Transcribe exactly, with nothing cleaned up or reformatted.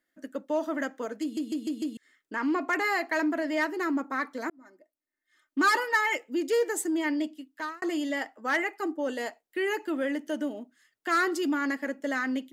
போக விட போறது நம்ம பட கிளம்புறதையாவது நாம பார்க்கலாம் வாங்க. மறுநாள் விஜயதசமி அன்னைக்கு காலையில வழக்கம் போல கிழக்கு வெளுத்ததும் காஞ்சி மாநகரத்துல அன்னைக்கு